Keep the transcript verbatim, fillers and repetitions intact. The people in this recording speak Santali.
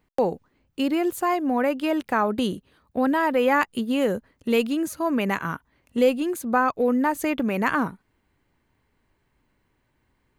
ᱚ ᱤᱨᱟᱹᱞ ᱥᱟᱭ ᱢᱚᱲᱮ ᱜᱮᱞ ᱠᱟᱣᱰᱤ ᱚᱱᱟ ᱨᱮᱭᱟᱜ ᱤᱭᱟᱹ ᱞᱮᱜᱤᱝᱥ ᱦᱚᱸ ᱢᱮᱱᱟᱜᱼᱟ ᱾ ᱞᱮᱜᱤᱝᱥ ᱵᱟ ᱳᱲᱱᱟ ᱥᱮᱴ ᱢᱮᱱᱟᱜᱼᱟ ?